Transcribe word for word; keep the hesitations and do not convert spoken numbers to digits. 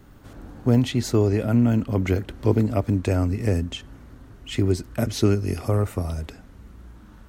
When she saw the unknown object bobbing up and down the edge, she was absolutely horrified.